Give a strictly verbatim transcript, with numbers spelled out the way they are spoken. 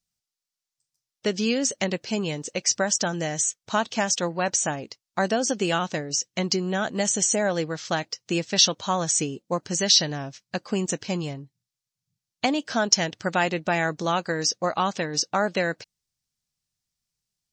The views and opinions expressed on this podcast or website are those of the authors and do not necessarily reflect the official policy or position of A Queen's Opinion. Any content provided by our bloggers or authors are of their opinion.